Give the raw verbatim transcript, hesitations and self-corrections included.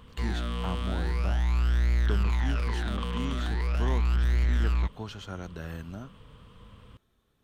της Αμόεβα, τον οποίο χρησιμοποίησε πρώτος το χίλια οκτακόσια σαράντα ένα